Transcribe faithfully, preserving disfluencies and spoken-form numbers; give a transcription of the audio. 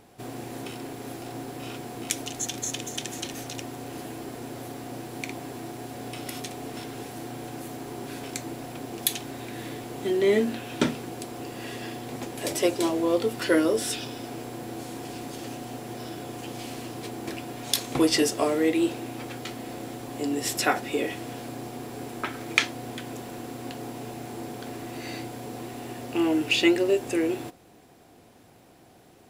And then I take my World of Curls, which is already in this top here. Um, shingle it through.